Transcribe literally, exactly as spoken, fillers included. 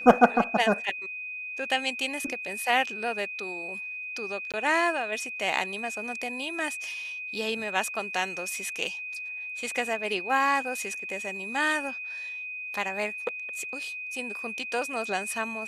Tú también tienes que pensar lo de tu, tu doctorado, a ver si te animas o no te animas, y ahí me vas contando si es que, si es que has averiguado, si es que te has animado, para ver si, uy, si juntitos nos lanzamos